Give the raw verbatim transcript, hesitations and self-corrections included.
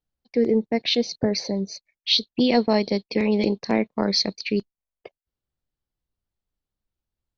Contact with infectious persons should be avoided during the entire course of treatment.